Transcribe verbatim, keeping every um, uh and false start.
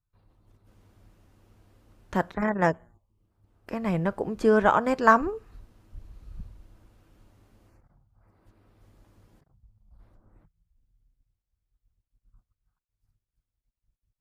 Thật ra là cái này nó cũng chưa rõ nét lắm.